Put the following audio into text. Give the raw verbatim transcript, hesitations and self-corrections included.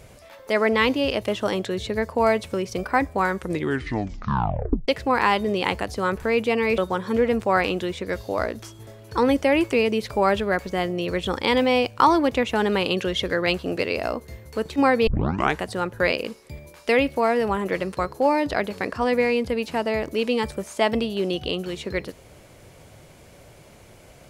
There were ninety-eight official Angel Sugar chords released in card form from the original. Six more added in the Aikatsu on Parade generation of one hundred four Angel Sugar chords. Only thirty-three of these chords were represented in the original anime, all of which are shown in my Angel Sugar ranking video, with two more being Aikatsu on Parade. thirty-four of the one hundred four chords are different color variants of each other, leaving us with seventy unique Angel Sugar designs.